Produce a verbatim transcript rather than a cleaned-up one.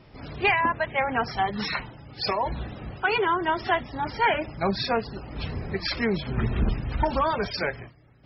Yeah, but there were no suds. So? Well, you know, no suds, no safe. No suds? Excuse me. Hold on a second.